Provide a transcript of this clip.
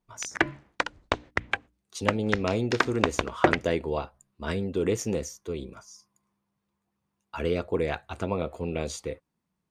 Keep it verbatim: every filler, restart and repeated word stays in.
ます。ちなみにマインドフルネスの反対語はマインドレスネスと言います。あれやこれや頭が混乱して